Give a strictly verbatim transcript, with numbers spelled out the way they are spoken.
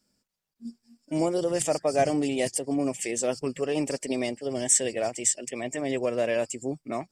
Un mondo dove far pagare un biglietto è come un'offesa, la cultura e l'intrattenimento devono essere gratis, altrimenti è meglio guardare la tivù, no?